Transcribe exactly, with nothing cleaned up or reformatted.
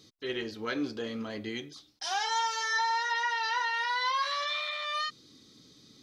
It is Wednesday, my dudes.